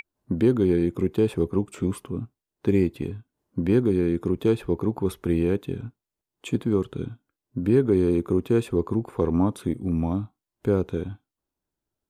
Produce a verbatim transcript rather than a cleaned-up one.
бегая и крутясь вокруг чувства. Третье. Бегая и крутясь вокруг восприятия. Четвертое. Бегая и крутясь вокруг формаций ума. Пятое.